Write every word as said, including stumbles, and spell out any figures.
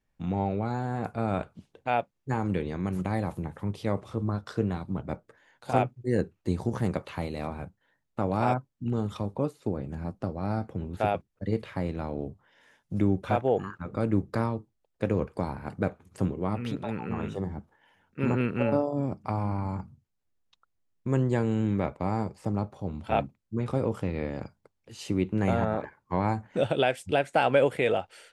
มองว่าเอ่อครับเวียดนามเดี๋ยวนี้มันได้รับนักท่องเที่ยวเพิ่มมากขึ้นนะครับเหมือนแบบค่อนข้างครับที่จะตีคู่แข่งกับไทยแล้วครับแต่ว่าครับเมืองเขาก็สวยนะครับแต่ว่าผมรู้สึกว่าปครับระเทศไทยเราดูพัฒนาครับผมแล้วก็ดูก้าวกระโดดกว่าครับแบบสมมติว่าอืพี่ไปฮานอมอืมอืมยใช่ไหมครับมันก็อืมอืมอืมอ่ามันยังแบบว่าสำหรับผมผมครับไม่ค่อยโอเคกับชีวิตในอ่ฮานอยอะา เพราะว่า ไลฟ์ไลฟ์สไตล์ไม่โอเคเหรอ